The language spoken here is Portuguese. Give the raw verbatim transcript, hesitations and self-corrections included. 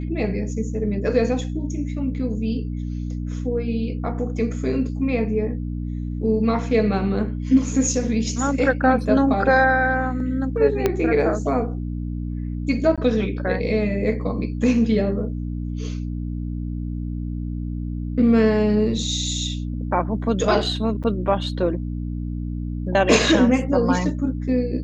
comédia, sinceramente. Aliás, acho que o último filme que eu vi foi, há pouco tempo, foi um de comédia. O Máfia Mama. Não sei se já viste. Não, por acaso é nunca, nunca vi. É muito engraçado. Tipo, dá para rir. Okay. É, é cómico, tem piada. Mas. Pá, vou pôr debaixo, vou pôr debaixo do olho. Dar a chance também. Mete na lista porque